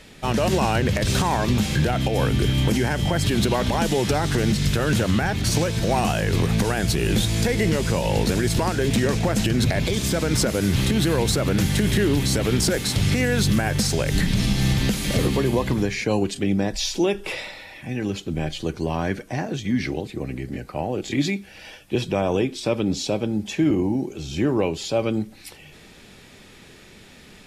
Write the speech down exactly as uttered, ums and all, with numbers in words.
Found online at carm dot org. When you have questions about Bible doctrines, turn to Matt Slick Live for answers. Taking your calls and responding to your questions at eight seven seven, two oh seven, two two seven six. Here's Matt Slick. Hey everybody, welcome to the show. It's me, Matt Slick, and you're listening to Matt Slick Live. As usual, if you want to give me a call, it's easy. Just dial eight seven seven, two oh seven,